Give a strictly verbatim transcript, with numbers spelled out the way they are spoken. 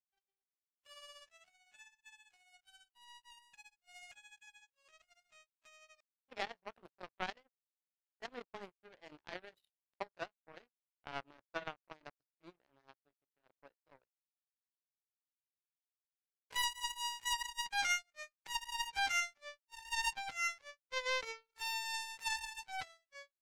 Hey guys, welcome to Soul Friday. Definitely playing through an Irish polka for you. Uh, I'm going to start off playing up the speed and then hopefully teach you how to play it slowly.